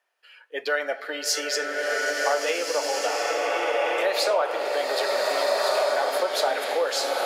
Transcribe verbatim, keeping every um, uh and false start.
During the preseason, are they able to hold up? And if so, I think the Bengals are going to be in this game. On the flip side, of course,